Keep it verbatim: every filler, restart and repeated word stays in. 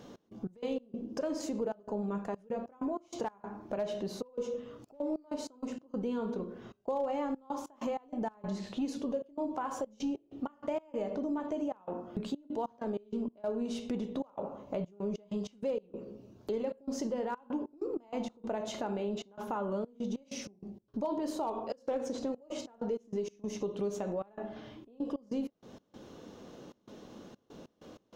vem transfigurado como uma caveira para mostrar para as pessoas como nós somos por dentro, qual é a nossa realidade, que isso tudo aqui não passa de matéria, é tudo material. O que importa mesmo é o espiritual, é de onde a gente veio. Ele é considerado um médico praticamente na falange de Exu. Bom, pessoal, eu espero que vocês tenham gostado desses Exus que eu trouxe agora, inclusive